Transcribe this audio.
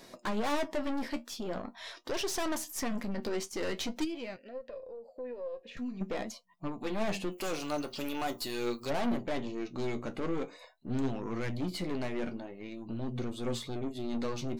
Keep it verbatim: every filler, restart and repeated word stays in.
а я этого не хотела. То же самое с оценками, то есть четыре, ну это хуёво, почему не пять? Ну, понимаешь, тут тоже надо понимать грань, опять же, я говорю, которую, ну, родители, наверное, и мудрые взрослые люди не должны